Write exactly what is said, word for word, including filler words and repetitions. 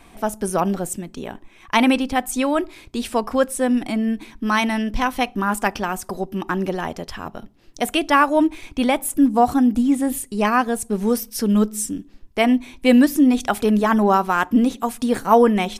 was Besonderes mit dir. Eine Meditation, die ich vor kurzem in meinen Perfect Masterclass Gruppen angeleitet habe. Es geht darum, die letzten Wochen dieses Jahres bewusst zu nutzen. Denn wir müssen nicht auf den Januar warten, nicht auf die Rauhnächte,